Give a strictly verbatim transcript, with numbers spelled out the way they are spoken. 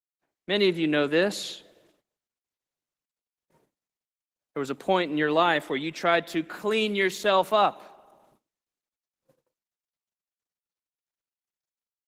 Many of you know this. There was a point in your life where you tried to clean yourself up.